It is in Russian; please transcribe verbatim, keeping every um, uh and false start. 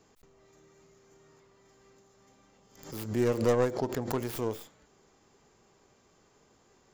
сбер давай купим пылесос